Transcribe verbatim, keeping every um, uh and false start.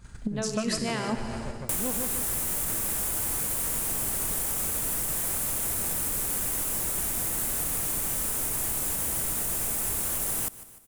No use now.